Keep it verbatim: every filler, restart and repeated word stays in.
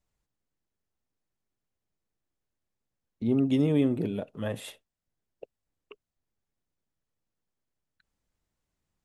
يمكن ايه ويمكن لا، ماشي.